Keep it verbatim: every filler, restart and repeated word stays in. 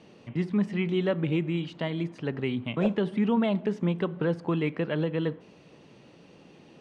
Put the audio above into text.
जिसमें श्रीलीला बेहद ही स्टाइलिश लग रही हैं। वहीं तस्वीरों में एक्ट्रेस मेकअप ब्रश को लेकर अलग अलग